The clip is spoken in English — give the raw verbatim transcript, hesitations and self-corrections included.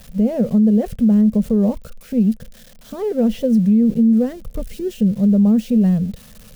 There, on the left bank of a rock creek, high rushes grew in rank profusion on the marshy land.